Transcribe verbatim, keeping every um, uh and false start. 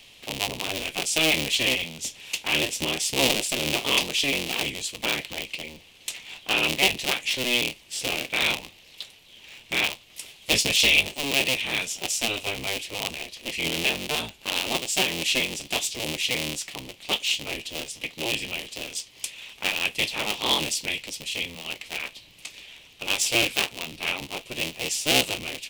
from one of my leather sewing machines, and it's my smaller cylinder arm machine that I use for bag making. And I'm going to actually slow it down. Now, this machine already has a servo motor on it. If you remember, uh, a lot of sewing machines, industrial machines, come with clutch motors, big noisy motors. And I did have a harness maker's machine like that. And I slowed that one down by putting a servo motor